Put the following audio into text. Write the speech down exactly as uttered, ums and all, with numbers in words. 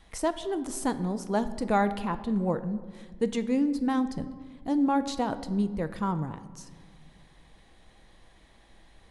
Exception of the sentinels left to guard Captain Wharton, the dragoons mounted and marched out to meet their comrades.